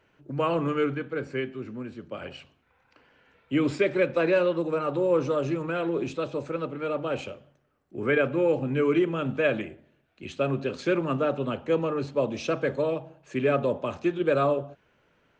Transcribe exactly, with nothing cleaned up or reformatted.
o maior número de prefeitos municipais. E o secretariado do governador Jorginho Melo está sofrendo a primeira baixa. O vereador Neuri Mantelli, que está no terceiro mandato na Câmara Municipal de Chapecó, filiado ao Partido Liberal,